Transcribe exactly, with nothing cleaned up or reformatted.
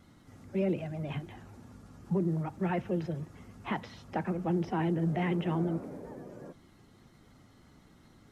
Really, I mean, they had wooden r- rifles and hats stuck up at one side with a badge on them.